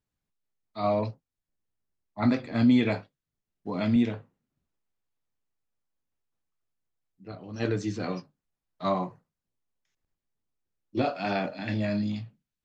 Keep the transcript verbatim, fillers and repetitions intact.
اه، عندك أميرة وأميرة. لا، أغنية لذيذة أوي. اه. لا، آه يعني